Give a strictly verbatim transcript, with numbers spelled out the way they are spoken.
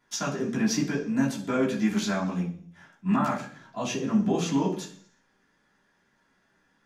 staat in principe net buiten die verzameling. Maar als je in een bos loopt